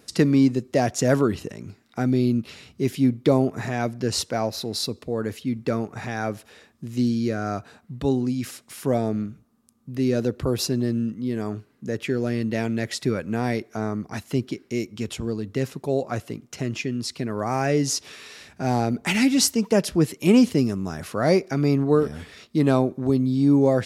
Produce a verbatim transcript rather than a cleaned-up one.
to me that that's everything. I mean, if you don't have the spousal support, if you don't have the uh, belief from the other person in, you know, that you're laying down next to at night, um, I think it, it gets really difficult. I think tensions can arise. Um, and I just think that's with anything in life, right? I mean, we're, yeah. you know, when you are